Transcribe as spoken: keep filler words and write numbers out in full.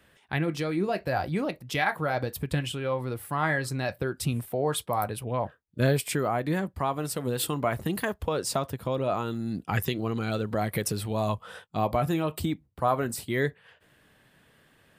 I know, Joe, you like that. You like the Jackrabbits potentially over the Friars in that thirteen four spot as well. That is true. I do have Providence over this one, but I think I've put South Dakota on, I think, one of my other brackets as well. Uh, but I think I'll keep Providence here.